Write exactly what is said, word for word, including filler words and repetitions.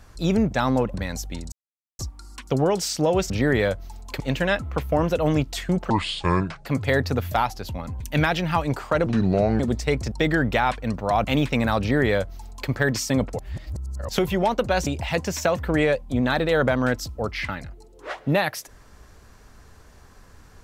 even download band speeds. The world's slowest Nigeria internet performs at only two percent compared to the fastest one. Imagine how incredibly long it would take to bigger gap in broad anything in Algeria compared to Singapore. So if you want the best, head to South Korea, United Arab Emirates, or China. Next,